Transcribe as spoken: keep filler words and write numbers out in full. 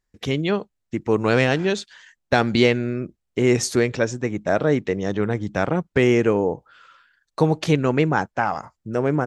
Pequeño, tipo nueve años, también eh, estuve en clases de guitarra y tenía yo una guitarra, pero como que no me mataba, no me